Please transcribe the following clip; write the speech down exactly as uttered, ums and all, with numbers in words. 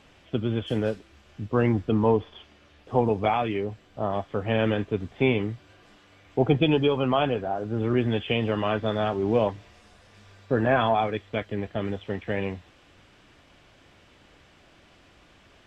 the position that brings the most total value uh, for him and to the team, we'll continue to be open-minded to that. If there's a reason to change our minds on that, we will. For now, I would expect him to come into spring training.